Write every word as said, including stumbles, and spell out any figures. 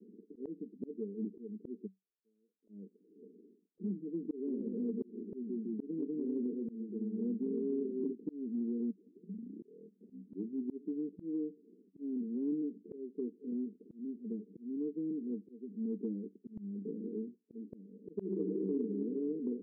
look at the budget in communication. And one character's comment about feminism, it doesn't make it